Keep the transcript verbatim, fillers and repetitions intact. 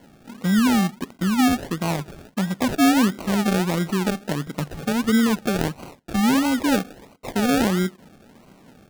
女にって言いますが、まあ、私のように海外在住だったりとか、そういう国の人は、必ず、そうは言